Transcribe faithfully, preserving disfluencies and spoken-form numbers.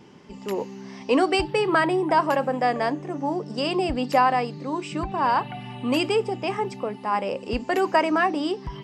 ಇದ್ರು. ಇನ್ನು big B ಮನೆಯಿಂದ ಹೊರಬಂದ ನಂತರವೂ ಏನೇ ವಿಚಾರ ಇದ್ರೂ ಶುಭ ನಿಧಿ ಜೊತೆ ಹಂಚಿಕೊಳ್ತಾರೆ. ಇಬ್ಬರು ಕರೆ ಮಾಡಿ